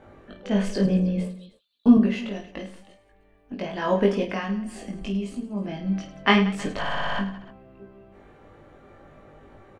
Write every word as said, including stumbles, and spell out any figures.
dass du demnächst ungestört bist und erlaube dir ganz in diesen Moment einzutauchen.